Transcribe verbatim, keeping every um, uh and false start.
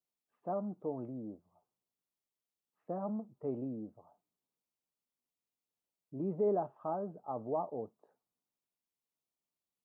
Ferme ton livre. Ferme tes livres. Lisez la phrase à voix haute.